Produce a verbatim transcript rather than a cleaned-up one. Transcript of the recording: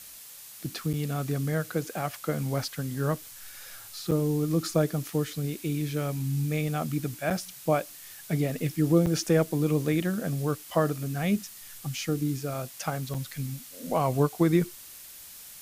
between uh, the Americas, Africa, and Western Europe. So it looks like, unfortunately, Asia may not be the best. But again, if you're willing to stay up a little later and work part of the night, I'm sure these uh, time zones can uh, work with you.